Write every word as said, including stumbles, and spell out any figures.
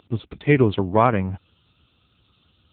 those potatoes are rotting.